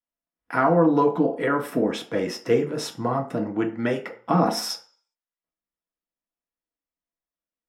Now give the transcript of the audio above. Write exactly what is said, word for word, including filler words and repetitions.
Our local Air Force Base, Davis-Monthan, would make us